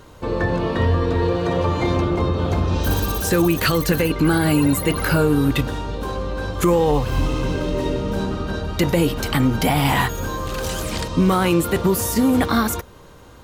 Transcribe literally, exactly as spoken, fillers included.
So we cultivate minds that code, draw, debate, and dare. Minds that will soon ask